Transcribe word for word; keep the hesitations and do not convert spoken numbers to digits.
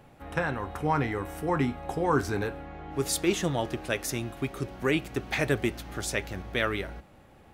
ten or twenty or forty cores in it. With spatial multiplexing, we could break the petabit per second barrier.